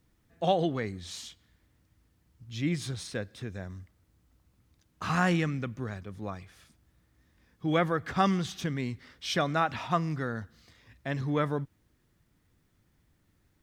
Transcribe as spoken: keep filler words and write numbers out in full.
always. Jesus said to them, I am the bread of life. Whoever comes to me shall not hunger, and whoever